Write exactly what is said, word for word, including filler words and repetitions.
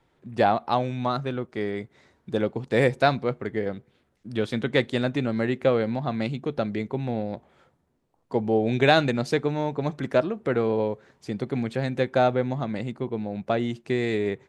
ya aún más de lo que, de lo que ustedes están, pues, porque yo siento que aquí en Latinoamérica vemos a México también como, como un grande, no sé cómo, cómo explicarlo, pero siento que mucha gente acá vemos a México como un país que